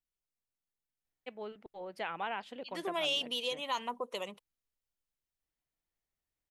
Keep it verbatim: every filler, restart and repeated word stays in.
বলবো যে আমার আসলে কিন্তু কোনটা তোমার ভালো এই লাগছে। বিরিয়ানি রান্না করতে মানে